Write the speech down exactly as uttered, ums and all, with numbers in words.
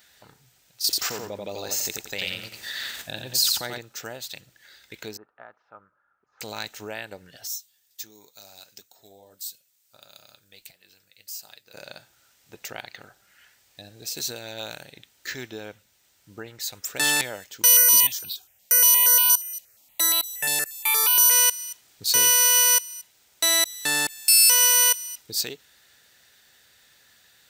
It's a probabilistic thing, and it's quite interesting because it adds some slight randomness to uh, the chords uh, mechanism inside the the tracker, and this is a it could uh, bring some fresh air to musicians. You see? You see?